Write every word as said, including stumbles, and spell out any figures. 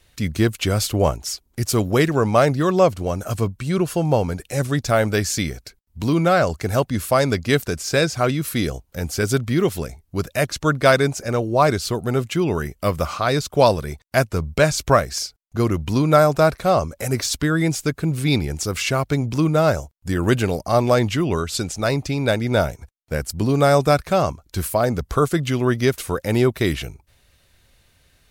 You give just once. It's a way to remind your loved one of a beautiful moment every time they see it. Blue Nile can help you find the gift that says how you feel and says it beautifully, with expert guidance and a wide assortment of jewelry of the highest quality at the best price. Go to Blue Nile dot com and experience the convenience of shopping Blue Nile, the original online jeweler since nineteen ninety-nine. That's Blue Nile dot com to find the perfect jewelry gift for any occasion.